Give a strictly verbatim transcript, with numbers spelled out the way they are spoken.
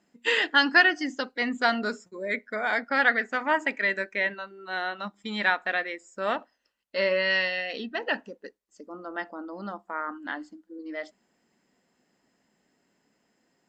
Ancora ci sto pensando su, ecco, ancora questa fase credo che non, non finirà per adesso. Eh, il bello è che pe- secondo me quando uno fa, ad esempio, l'università,